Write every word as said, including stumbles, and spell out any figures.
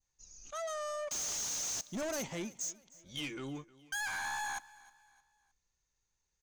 Hello! You know what I hate? You.